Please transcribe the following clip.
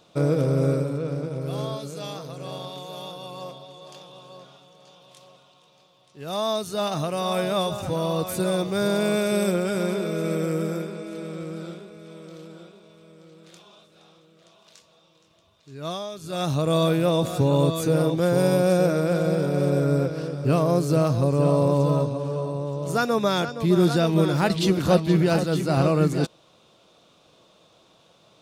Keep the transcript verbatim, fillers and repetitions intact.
يا زهراء يا زهراء يا فاطمة يا زهراء يا فاطمة يا زهراء. زن و مرد، پیر و جوان، هر کی میخواد بیبی حضرت زهرا رضا